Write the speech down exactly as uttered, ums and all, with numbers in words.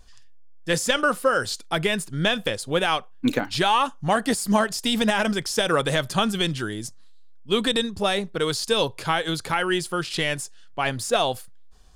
December first against Memphis without okay. Ja, Marcus Smart, Steven Adams, et cetera. They have tons of injuries. Luka didn't play, but it was still Ky- it was Kyrie's first chance by himself.